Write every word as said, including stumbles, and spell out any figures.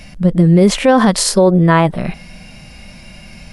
but the minstrel had sold neither.